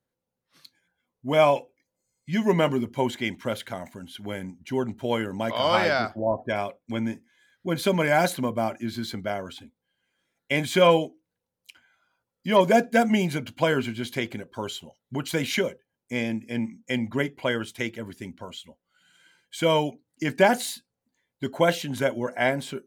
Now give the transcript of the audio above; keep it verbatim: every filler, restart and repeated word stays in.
Well, you remember the post-game press conference when Jordan Poyer and Micah oh, Hyde yeah. walked out when the when somebody asked him about, is this embarrassing? And so, you know, that that means that the players are just taking it personal, which they should. And and and great players take everything personal. So if that's the questions that were answered